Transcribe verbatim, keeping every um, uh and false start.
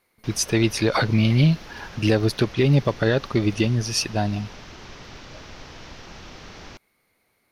Представителю Армении для выступления по порядку ведения заседания.